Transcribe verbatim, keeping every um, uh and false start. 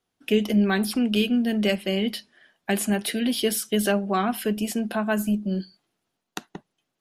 Gilt in manchen Gegenden der Welt als natürliches Reservoir für diesen Parasiten.